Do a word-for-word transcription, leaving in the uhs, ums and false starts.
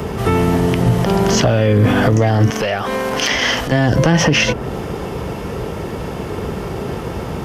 So around there. Now that's actually